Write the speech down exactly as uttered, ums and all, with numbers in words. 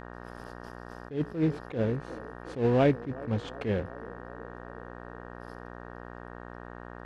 Paper is scarce, so write with much care.